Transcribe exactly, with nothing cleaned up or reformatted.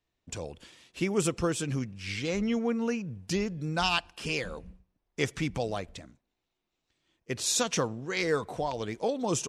told. He was a person who genuinely did not care if people liked him. It's such a rare quality. Almost